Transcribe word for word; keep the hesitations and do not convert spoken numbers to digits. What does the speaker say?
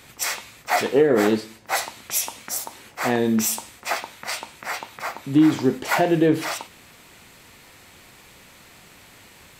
the air is. And these repetitive